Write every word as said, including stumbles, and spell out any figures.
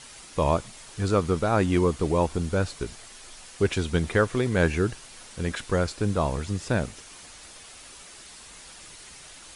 thought is of the value of the wealth invested, which has been carefully measured and expressed in dollars and cents.